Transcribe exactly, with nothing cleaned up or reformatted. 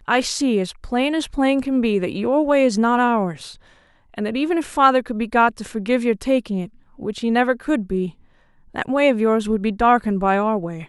I see as plain as plain can be that your way is not ours, and that even if Father could be got to forgive your taking it, which he never could be, that way of yours would be darkened by our way.